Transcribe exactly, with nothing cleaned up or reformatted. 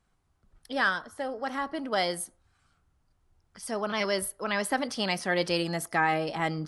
Yeah. So what happened was, so when I was when I was seventeen, I started dating this guy, and